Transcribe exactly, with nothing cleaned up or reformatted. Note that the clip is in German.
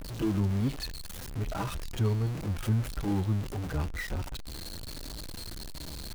Dolomit mit acht Türmen und fünf Toren umgab Stadt.